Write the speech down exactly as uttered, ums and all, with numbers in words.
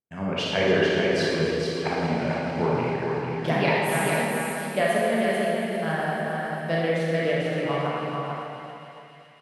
How much tighter is tight with having a coordinator? Yeah. Yes, yes. Yes, everyone does. Uh, vendors, vendors, we all have